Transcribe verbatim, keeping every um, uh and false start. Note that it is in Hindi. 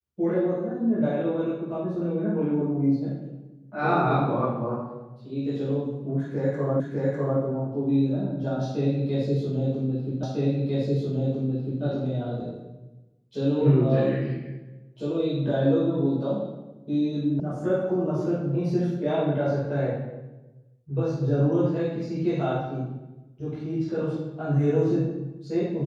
थोड़े बहुत ना तुमने डायलॉग वायलॉग तो काफी सुने होंगे ना बॉलीवुड मूवीज में। हाँ तो हाँ, बहुत बहुत। ठीक है चलो, पूछते हैं थोड़ा तुमको भी है ना, जांचते हैं कि कैसे सुने हैं तुमने, कितना कितना तुम्हें याद है। चलो हम्म, अ, चलिए ठीक है। चलो एक डायलॉग में बोलता हूँ कि नफरत को नफरत नहीं सिर्फ प्यार मिटा सकता है, बस जरूरत है किसी के हाथ की जो खींच कर उस अंधेरों से से